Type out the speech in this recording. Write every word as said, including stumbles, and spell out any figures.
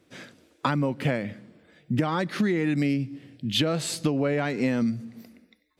I'm okay. God created me just the way I am,